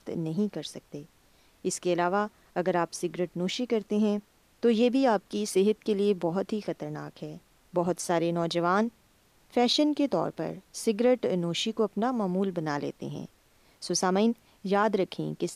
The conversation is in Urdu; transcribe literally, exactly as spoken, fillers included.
نہیں کر سکتے۔ اس کے علاوہ اگر آپ سگریٹ نوشی کرتے ہیں تو یہ بھی آپ کی صحت کے لیے بہت ہی خطرناک ہے۔ بہت سارے نوجوان فیشن کے طور پر سگریٹ نوشی کو اپنا معمول بنا لیتے ہیں۔ سو سامعین، یاد رکھیں کہ